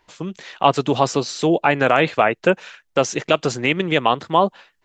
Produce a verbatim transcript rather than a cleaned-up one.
Also du hast also so eine Reichweite, dass ich glaube, das nehmen wir manchmal.